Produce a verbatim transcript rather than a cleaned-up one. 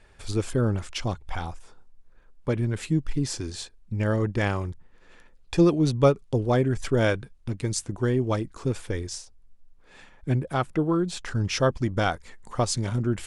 It was a fair enough chalk path, but in a few paces narrowed down till it was but a wider thread against the grey-white cliff face, and afterwards turned sharply back, crossing a hundred